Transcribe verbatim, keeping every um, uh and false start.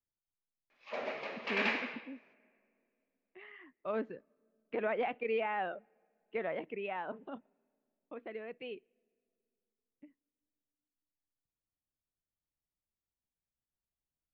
O sea, que lo hayas criado, que lo hayas criado, o salió de ti.